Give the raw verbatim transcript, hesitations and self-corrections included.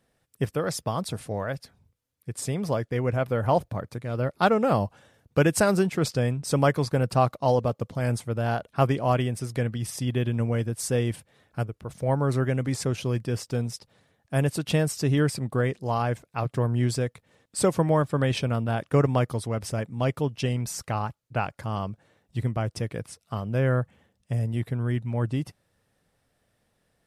if they're a sponsor for it, it seems like they would have their health part together. I don't know, but it sounds interesting. So Michael's going to talk all about the plans for that, how the audience is going to be seated in a way that's safe, how the performers are going to be socially distanced, and it's a chance to hear some great live outdoor music. So for more information on that, go to Michael's website, michael james scott dot com. You can buy tickets on there, and you can read more details.